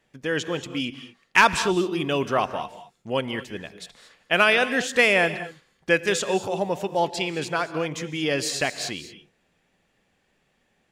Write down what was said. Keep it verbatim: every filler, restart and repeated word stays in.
There's going to be absolutely no drop-off one year to the next. And I understand that this Oklahoma football team is not going to be as sexy.